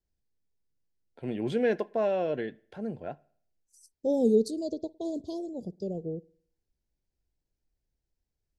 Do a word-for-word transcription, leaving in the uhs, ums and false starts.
그러면 요즘에 떡바를 파는 거야? 어, 요즘에도 떡볶이 파는 것 같더라고.